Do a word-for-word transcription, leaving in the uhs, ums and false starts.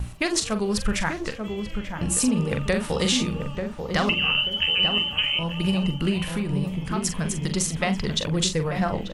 Here the struggle was protracted, and seemingly a doleful issue, delicate, while beginning to bleed freely in consequence of the disadvantage at which they were held.